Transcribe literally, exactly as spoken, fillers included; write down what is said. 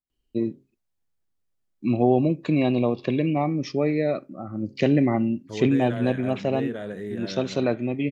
ما هو ممكن يعني لو اتكلمنا عنه شوية هنتكلم عن هو فيلم داير على أجنبي مثلا، داير على ايه، على مسلسل أجنبي.